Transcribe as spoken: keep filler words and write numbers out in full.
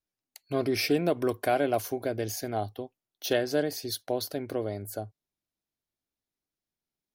Non riuscendo a bloccare la fuga del Senato, Cesare si sposta in Provenza.